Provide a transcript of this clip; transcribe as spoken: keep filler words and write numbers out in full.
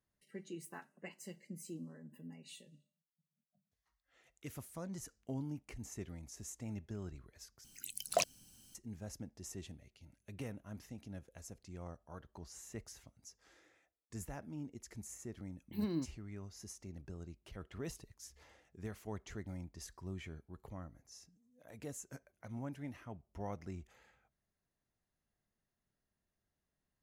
produce that better consumer information. If a fund is only considering sustainability risks, investment decision-making, again, I'm thinking of S F D R Article six funds, does that mean it's considering material sustainability characteristics, therefore triggering disclosure requirements? I guess I'm wondering how broadly